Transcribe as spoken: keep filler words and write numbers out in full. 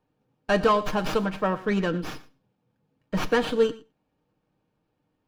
adults have so much more freedoms, especially